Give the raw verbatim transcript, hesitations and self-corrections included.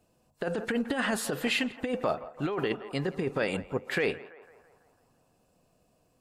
that the printer has sufficient paper loaded in the paper input tray.